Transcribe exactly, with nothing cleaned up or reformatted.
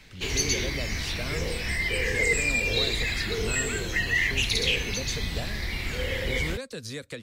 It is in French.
Puis il y avait de la distance. Puis après, on voit effectivement le, le show de Québec solidaire. Et je voudrais te dire quelque